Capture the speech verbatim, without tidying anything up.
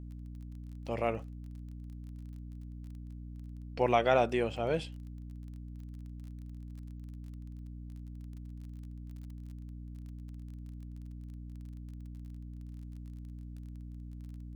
Todo raro. Por la cara, tío, ¿sabes?